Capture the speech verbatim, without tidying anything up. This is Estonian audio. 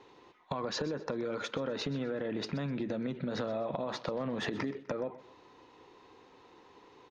Aga selletagi oleks tore siniverelist mängida mitmesaja aasta vanuseid lippe vappi.